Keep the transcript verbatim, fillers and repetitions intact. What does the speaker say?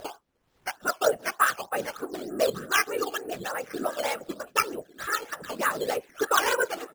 พอเราเปิดหน้าต่างออกไปนะคือมันเหม็นมากไม่รู้มันเหม็นอะไรคือโรงแรมที่มันตั้งอยู่ข้างถังขยะเลยคือตอนแรกมันเป็น